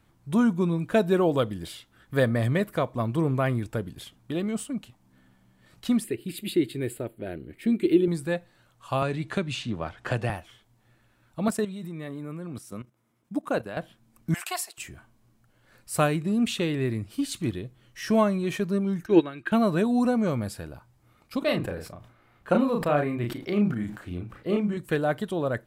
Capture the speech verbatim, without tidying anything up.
Duygu'nun kaderi olabilir ve Mehmet Kaplan durumdan yırtabilir. Bilemiyorsun ki. Kimse hiçbir şey için hesap vermiyor. Çünkü elimizde harika bir şey var, kader. Ama sevgili dinleyen, inanır mısın? Bu kader ülke seçiyor. Saydığım şeylerin hiçbiri şu an yaşadığım ülke olan Kanada'ya uğramıyor mesela. Çok enteresan. Kanada tarihindeki en büyük kıyım, en büyük felaket olarak